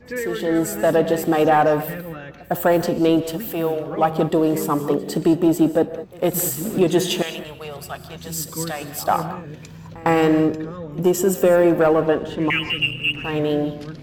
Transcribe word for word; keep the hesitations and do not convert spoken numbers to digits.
Decisions that are just made out of a frantic need to feel like you're doing something, to be busy, but it's you're just churning your wheels, like you're just staying stuck. And this is very relevant to my training